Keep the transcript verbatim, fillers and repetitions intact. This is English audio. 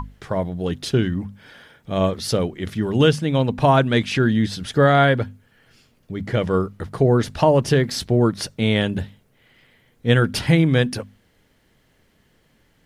probably two. Uh, so if you're listening on the pod, make sure you subscribe. We cover, of course, politics, sports, and entertainment